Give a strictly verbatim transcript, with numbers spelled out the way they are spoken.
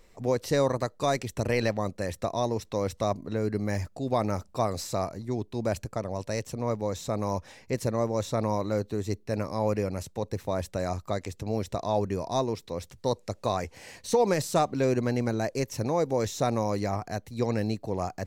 voit seurata kaikista relevanteista alustoista. Löydymme kuvana kanssa YouTubesta kanavalta Et sä noin voi sanoa. Et sä noin voi sanoa löytyy sitten audiona Spotifysta ja kaikista muista audioalustoista totta kai. Somessa löydymme nimellä Et sä noin voi sanoa ja at Jone Nikula at